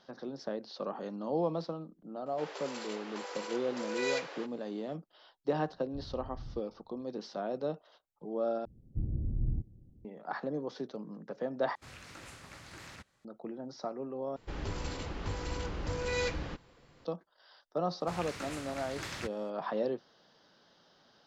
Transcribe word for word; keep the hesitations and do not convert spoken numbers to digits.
هيخليني سعيد الصراحة، ان هو مثلا ان انا اوصل ل- للحرية المالية في يوم من الايام. دي هتخليني الصراحة في في قمة السعادة. واحلامي بسيطة، انت فاهم ده. احنا كلنا نسعى له اللي هو. فانا الصراحة بتمنى ان انا اعيش آه، حياة